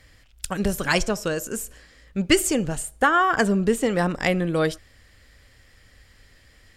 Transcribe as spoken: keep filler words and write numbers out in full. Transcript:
Und das reicht auch so. Es ist ein bisschen was da, also ein bisschen, wir haben eine Leuchte.